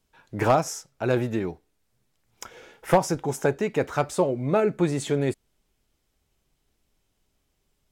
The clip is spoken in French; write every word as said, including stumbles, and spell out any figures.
grâce à la vidéo. Force est de constater qu'être absent ou mal positionné